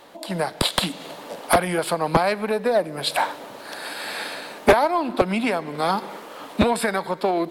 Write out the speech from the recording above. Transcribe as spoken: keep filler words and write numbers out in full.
大きな危機、あるいはその前触れでありました。でアロンとミリアムがモーセのことを